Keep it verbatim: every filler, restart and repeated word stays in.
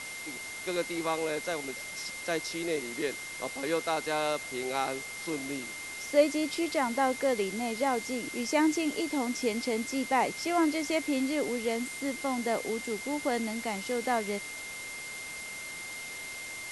各个地方呢，在我们在区内里面，啊，保佑大家平安顺利。随即区长到各里内绕境，与乡亲一同虔诚祭拜，希望这些平日无人侍奉的无主孤魂能感受到人。